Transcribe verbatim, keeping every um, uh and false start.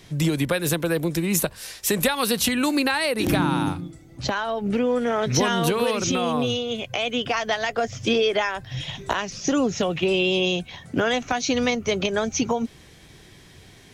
Dio, dipende sempre dai punti di vista. Sentiamo se ci illumina Erika. Ciao Bruno, ciao Cuoricini, Erika dalla costiera. Astruso che non è facilmente, che non si comp-